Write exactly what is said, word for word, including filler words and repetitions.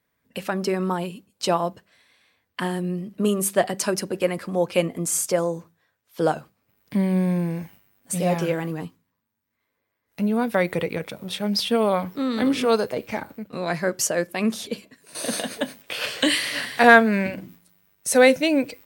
if I'm doing my job, um, means that a total beginner can walk in and still flow. Mm, That's the yeah. idea anyway. And you are very good at your job, so I'm sure, mm. I'm sure that they can. Oh, I hope so. Thank you. um, so I think